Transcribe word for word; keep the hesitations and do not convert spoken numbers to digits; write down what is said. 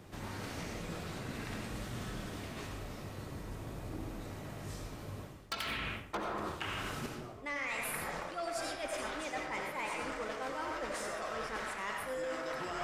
Nice， 又是一个强烈的反赛，弥补了刚刚混合走位上的瑕疵。